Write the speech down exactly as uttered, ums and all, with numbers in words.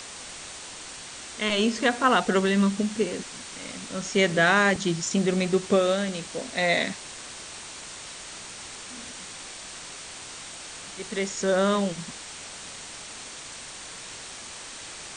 É isso que eu ia falar, problema com peso. É, ansiedade, síndrome do pânico, é, depressão.